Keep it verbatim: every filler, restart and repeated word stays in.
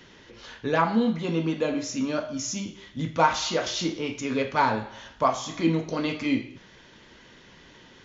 L'amour bien-aimé dans le Seigneur ici, il pas chercher intérêt pâle, parce que nous connaissons que